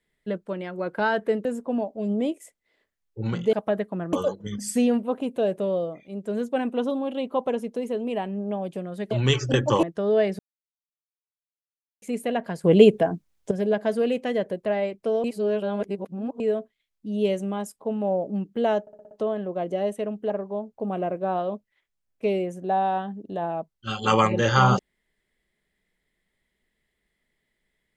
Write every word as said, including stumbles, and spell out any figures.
le pone aguacate, entonces como un mix un mix. de capaz de comerme todo. Sí, un poquito de todo. Entonces, por ejemplo, eso es muy rico, pero si tú dices, mira, no, yo no sé qué. Un mix de todo. todo eso. Existe la cazuelita. Entonces la cazuelita ya te trae todo eso de y es más como un plato, en lugar ya de ser un plato largo, como alargado, que es la, la, la, la bandeja.